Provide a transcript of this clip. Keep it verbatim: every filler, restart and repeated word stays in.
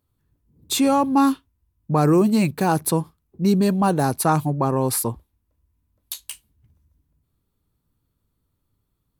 Chioma gbara onye nke atọ n'ime mmadụ atọ ahụ gbara ọsọ.